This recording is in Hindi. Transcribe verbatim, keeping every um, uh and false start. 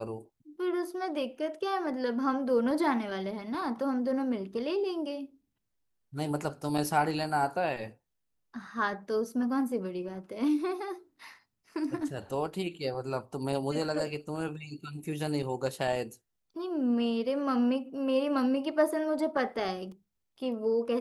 करूँ। फिर उसमें दिक्कत क्या है? मतलब हम दोनों जाने वाले हैं ना, तो हम दोनों मिलके ले लेंगे। नहीं मतलब तुम्हें साड़ी लेना आता है? हाँ, तो उसमें कौन सी बड़ी बात है? अच्छा तो ठीक है, मतलब तुम्हें, मुझे देखो, लगा कि तुम्हें भी कंफ्यूजन ही होगा शायद। नहीं, मेरे मम्मी मेरी मम्मी की पसंद मुझे पता है कि वो कैसे